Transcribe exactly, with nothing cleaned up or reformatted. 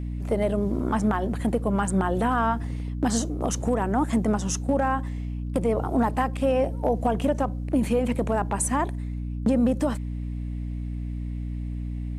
tener más mal, gente con más maldad, más oscura, ¿no? Gente más oscura, que te, un ataque o cualquier otra incidencia que pueda pasar, yo invito a